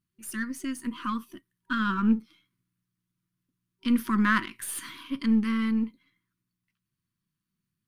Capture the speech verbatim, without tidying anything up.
services and health um, informatics. And then